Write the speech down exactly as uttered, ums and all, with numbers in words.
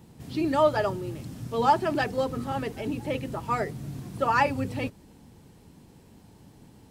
She knows I don't mean it. But a lot of times I blow up in comments and he take it to heart. So I would take